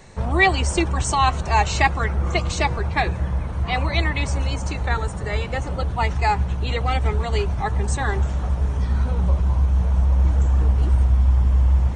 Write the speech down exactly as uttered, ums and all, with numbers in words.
really super soft uh, shepherd, thick shepherd coat. And we're introducing these two fellas today. It doesn't look like uh, either one of them really are concerned.